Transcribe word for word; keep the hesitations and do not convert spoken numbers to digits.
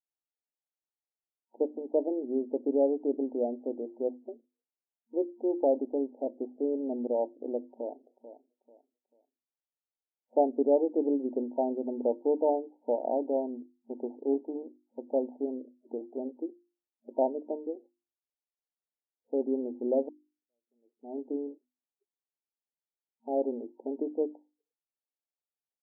Question seven. Use the periodic table to answer this question. Which two particles have the same number of electrons? From periodic table we can find the number of protons. For argon it is eighteen, for calcium it is twenty. Atomic numbers. Sodium is eleven, potassium is nineteen, iron is twenty-six,